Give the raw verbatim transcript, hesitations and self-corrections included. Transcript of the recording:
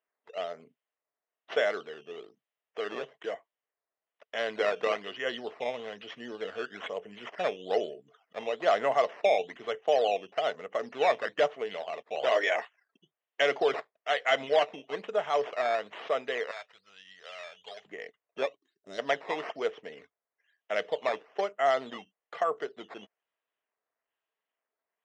on Saturday, the thirtieth. Yeah. And uh, Dawn goes, yeah, you were falling, and I just knew you were going to hurt yourself, and you just kind of rolled. I'm like, yeah, I know how to fall, because I fall all the time. And if I'm drunk, I definitely know how to fall. Oh, yeah. And, of course, I, I'm walking into the house on Sunday after the uh, golf game. Yep. I have my coach with me, and I put my foot on the carpet that's in